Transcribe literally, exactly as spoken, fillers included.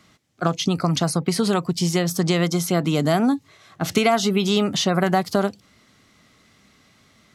ročníkom časopisu z roku devätnásťstodeväťdesiatjeden a v tiráži vidím šéfredaktor